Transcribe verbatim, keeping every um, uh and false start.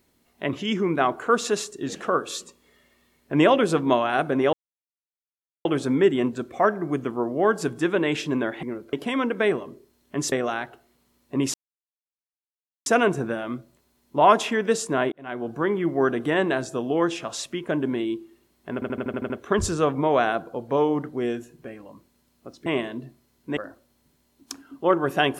and he whom thou cursest is cursed. And the elders of Moab and the elders of Midian departed with the rewards of divination in their hand. They came unto Balaam and Balak, and he said unto them, Lodge here this night, and I will bring you word again as the Lord shall speak unto me. And the, the, the, the princes of Moab abode with Balaam. Let's stand. Lord, we're thankful